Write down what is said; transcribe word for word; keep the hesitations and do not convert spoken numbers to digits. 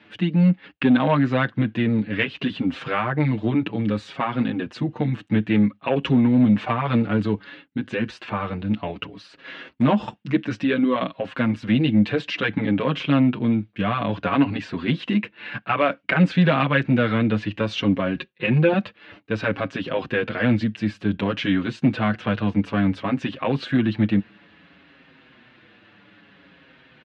beschäftigen, genauer gesagt mit den rechtlichen Fragen rund um das Fahren in der Zukunft, mit dem autonomen Fahren, also mit selbstfahrenden Autos. Noch gibt es die ja nur auf ganz wenigen Teststrecken in Deutschland und ja, auch da noch nicht so richtig, aber ganz viele arbeiten daran, dass sich das schon bald ändert. Deshalb hat sich auch der dreiundsiebzigste Deutsche Juristentag zweitausendzweiundzwanzig ausführlich mit dem